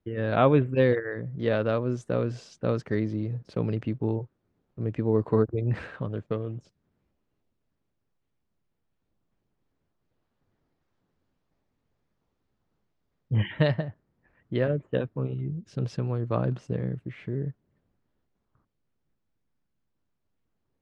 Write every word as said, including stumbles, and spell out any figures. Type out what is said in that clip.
Yeah, I was there. Yeah, that was that was that was crazy. So many people, so many people recording on their phones. Yeah, it's definitely some similar vibes there for sure.